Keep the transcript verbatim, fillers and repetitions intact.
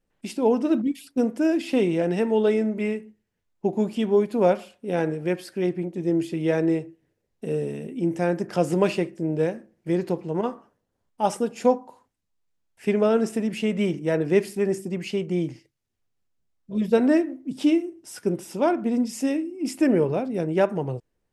İşte orada da büyük sıkıntı şey yani hem olayın bir hukuki boyutu var. Yani web scraping dediğimiz şey yani e, interneti kazıma şeklinde veri toplama aslında çok firmaların istediği bir şey değil. Yani web sitelerin istediği bir şey değil. Bu yüzden de iki sıkıntısı var. Birincisi istemiyorlar yani yapmamalı.